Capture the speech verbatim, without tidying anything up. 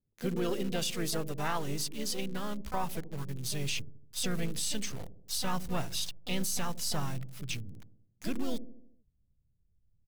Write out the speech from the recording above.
Goodwill Industries of the Valleys is a non-profit organization serving Central, Southwest, and Southside Virginia. Goodwill